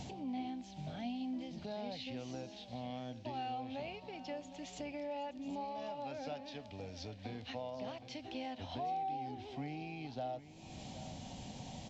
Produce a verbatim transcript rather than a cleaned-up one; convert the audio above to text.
Nan's mind is Gosh, vicious. Your lips are delicious. Well, maybe just a cigarette more. Never such a blizzard before. I've got to get the home. Baby, you'd freeze out.